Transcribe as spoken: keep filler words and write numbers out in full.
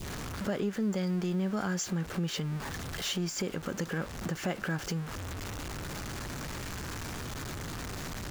But even then, they never asked my permission, she said about the, gra- the fat grafting.